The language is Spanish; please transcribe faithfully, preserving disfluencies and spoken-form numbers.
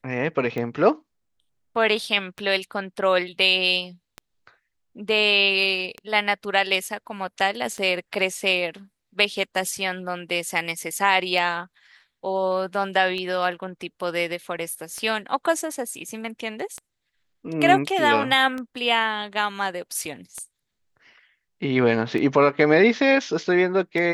Eh, por ejemplo. Por ejemplo, el control de, de la naturaleza como tal, hacer crecer vegetación donde sea necesaria o donde ha habido algún tipo de deforestación o cosas así, ¿sí me entiendes? Creo Mm, que da claro. una amplia gama de opciones. Y bueno, sí. Y por lo que me dices, estoy viendo que